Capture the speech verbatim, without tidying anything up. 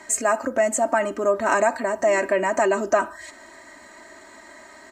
लाख रुपयांचा पाणी पुरवठा आराखडा तयार करण्यात आला होता।